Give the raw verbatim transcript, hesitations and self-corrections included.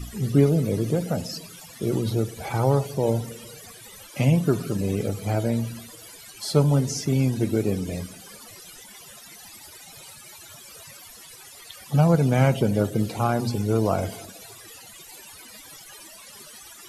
really made a difference. It was a powerful anchor for me of having someone seeing the good in me. And I would imagine there have been times in your life